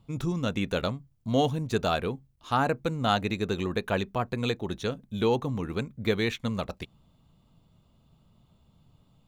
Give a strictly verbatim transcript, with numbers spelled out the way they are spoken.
സിന്ധു നദീതടം, മോഹൻജൊദാരോ, ഹാരപ്പൻ നാഗരികതകളുടെ കളിപ്പാട്ടങ്ങളെക്കുറിച്ച് ലോകം മുഴുവൻ ഗവേഷണം നടത്തി.